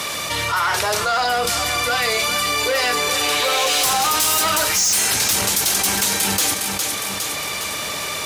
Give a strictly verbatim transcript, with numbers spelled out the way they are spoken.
And I love playing with robots.